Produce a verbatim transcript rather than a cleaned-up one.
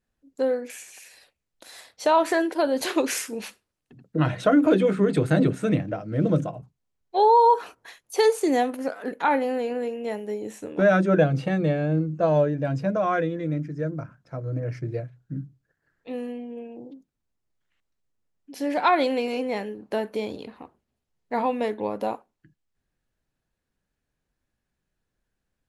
就是《肖申克的救赎》。哎，《肖申克的救赎》是九三九四年的，没那么早。哦，千禧年不是二零零零年的意思吗？对啊，就两千年到两千到二零一零年之间吧，差不多那个时间。嗯，嗯，其实是二零零零年的电影哈，然后美国的。